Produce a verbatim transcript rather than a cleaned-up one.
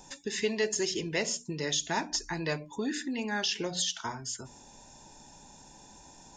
befindet sich im Westen der Stadt an der Prüfeninger Schloßstraße.